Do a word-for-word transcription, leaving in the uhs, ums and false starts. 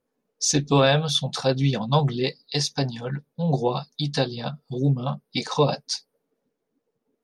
Ses poèmes sont traduits en anglais, espagnol, hongrois, italien, roumain et croate.